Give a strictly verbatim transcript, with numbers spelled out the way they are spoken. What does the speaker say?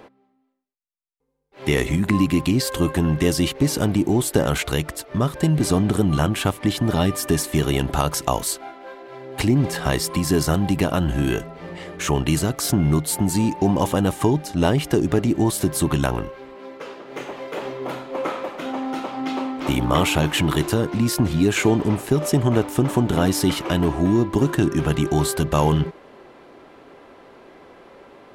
Der hügelige Geestrücken, der sich bis an die Oster erstreckt, macht den besonderen landschaftlichen Reiz des Ferienparks aus. Klint heißt diese sandige Anhöhe. Schon die Sachsen nutzten sie, um auf einer Furt leichter über die Oste zu gelangen. Die Marschalkschen Ritter ließen hier schon um vierzehnhundertfünfunddreißig eine hohe Brücke über die Oste bauen.